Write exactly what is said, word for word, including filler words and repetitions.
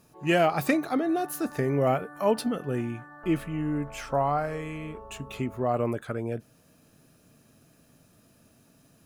Yeah, I think, I mean, that's the thing, right? Ultimately, if you try to keep right on the cutting edge,